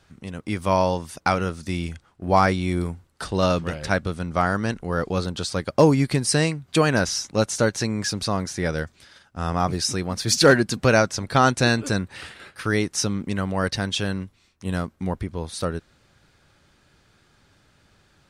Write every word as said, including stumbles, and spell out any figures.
you know, evolve out of the Y U club right. type of environment where it wasn't just like, oh, you can sing? Join us. Let's start singing some songs together. Um, obviously, once we started to put out some content and create some, you know, more attention, you know, more people started.